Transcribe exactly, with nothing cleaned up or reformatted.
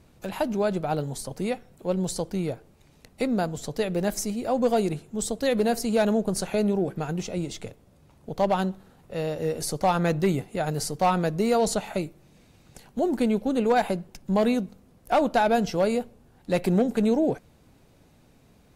الحج واجب على المستطيع، والمستطيع إما مستطيع بنفسه أو بغيره. مستطيع بنفسه يعني ممكن صحيا يروح ما عندوش أي إشكال، وطبعا استطاعة مادية، يعني استطاعة مادية وصحية. ممكن يكون الواحد مريض أو تعبان شوية لكن ممكن يروح.